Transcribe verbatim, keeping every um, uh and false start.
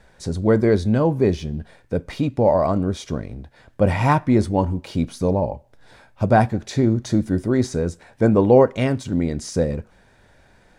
It says, where there is no vision, the people are unrestrained, but happy is one who keeps the law. Habakkuk two, two through three says, then the Lord answered me and said,